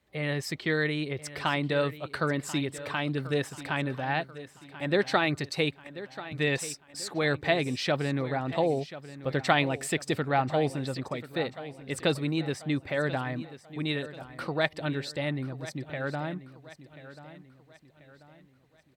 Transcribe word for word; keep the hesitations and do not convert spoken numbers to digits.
a security, it's kind of a currency, it's kind of this, it's kind of that. And they're trying to take this square peg and shove it into a round hole, but they're trying like six different round holes and it doesn't quite fit. It's because we need this new paradigm. We need a correct understanding of this new paradigm.